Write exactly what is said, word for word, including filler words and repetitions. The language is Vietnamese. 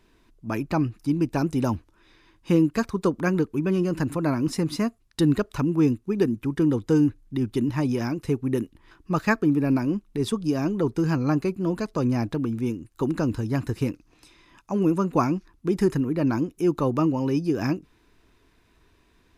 bảy trăm chín mươi tám tỷ đồng. Hiện các thủ tục đang được Ủy ban Nhân dân thành phố Đà Nẵng xem xét trình cấp thẩm quyền quyết định chủ trương đầu tư điều chỉnh hai dự án theo quy định. Mặt khác, Bệnh viện Đà Nẵng đề xuất dự án đầu tư hành lang kết nối các tòa nhà trong bệnh viện cũng cần thời gian thực hiện. Ông Nguyễn Văn Quảng, Bí thư Thành ủy Đà Nẵng yêu cầu Ban quản lý dự án